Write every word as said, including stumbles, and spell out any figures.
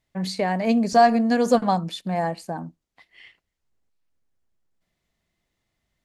Yani en güzel günler o zamanmış meğersem.